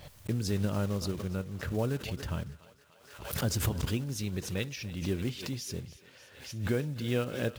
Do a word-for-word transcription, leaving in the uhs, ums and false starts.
im Sinne einer sogenannten Quality Time. Also verbring sie mit Menschen, die dir wichtig sind. Gönn dir